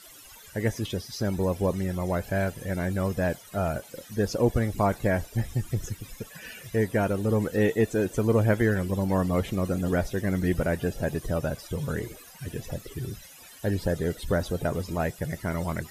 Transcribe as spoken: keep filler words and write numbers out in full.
I guess it's just a symbol of what me and my wife have, and I know that uh, this opening podcast, it got a little, it, it's a, it's a little heavier and a little more emotional than the rest are going to be. But I just had to tell that story. I just had to, I just had to express what that was like, and I kind of want to